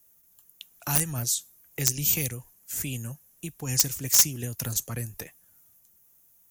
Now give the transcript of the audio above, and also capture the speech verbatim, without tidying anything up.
Además, es ligero, fino y puede ser flexible o transparente.